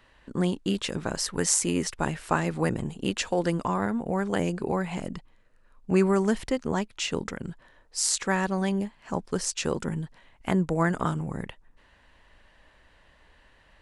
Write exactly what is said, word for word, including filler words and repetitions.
Each of us was seized by five women, each holding arm or leg or head. We were lifted like children, straddling helpless children, and borne onward.